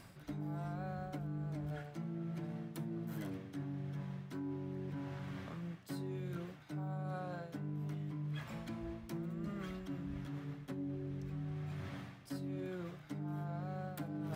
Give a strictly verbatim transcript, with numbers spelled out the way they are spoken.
I'm too high. Mm, too high.